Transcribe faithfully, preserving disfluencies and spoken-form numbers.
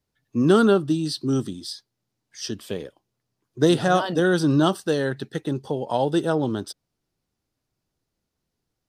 None of these movies should fail. They have there is enough there to pick and pull all the elements